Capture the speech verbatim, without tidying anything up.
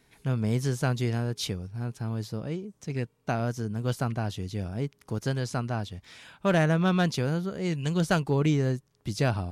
那每一次上去他都求，他常会说，哎，这个大儿子能够上大学就好，哎，果真的上大学。后来呢，慢慢求，他说，哎，能够上国立的比较好。